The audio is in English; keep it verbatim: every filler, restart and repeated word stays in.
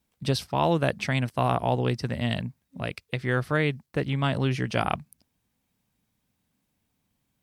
just follow that train of thought all the way to the end. Like, if you're afraid that you might lose your job,